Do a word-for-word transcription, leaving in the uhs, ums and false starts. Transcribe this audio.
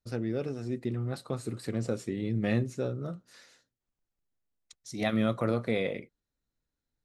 servidores así tienen unas construcciones así inmensas, ¿no? Sí, a mí me acuerdo que,